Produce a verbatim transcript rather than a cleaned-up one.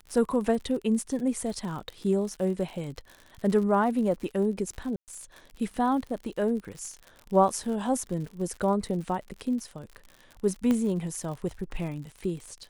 So Corvetto instantly set out, heels over head, and arriving at the ogre's palace, he found that the ogress, whilst her husband was gone to invite the kinsfolk, was busying herself with preparing the feast.